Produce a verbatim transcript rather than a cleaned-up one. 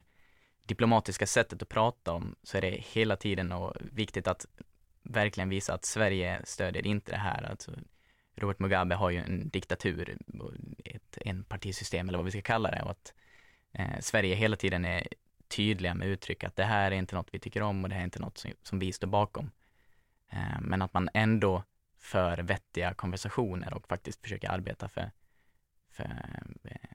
diplomatiska sättet att prata om, så är det hela tiden och viktigt att verkligen visa att Sverige stödjer inte det här. Alltså, Robert Mugabe har ju en diktatur, ett enpartisystem eller vad vi ska kalla det, och att eh, Sverige hela tiden är tydliga med uttryck att det här är inte något vi tycker om och det här är inte något som, som vi står bakom. Eh, men att man ändå för vettiga konversationer och faktiskt försöker arbeta för, för